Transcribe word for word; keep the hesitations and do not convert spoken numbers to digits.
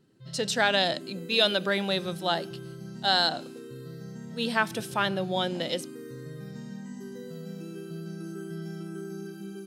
to try to be on the brainwave of like, uh, we have to find the one that is